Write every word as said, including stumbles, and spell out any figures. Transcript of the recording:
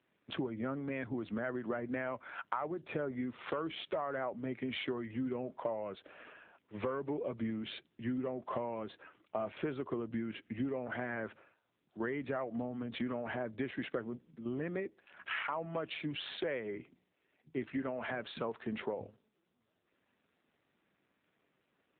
to a young man who is married right now, I would tell you first start out making sure you don't cause verbal abuse, you don't cause uh, physical abuse, you don't have rage out moments, you don't have disrespect. Limit how much you say if you don't have self-control.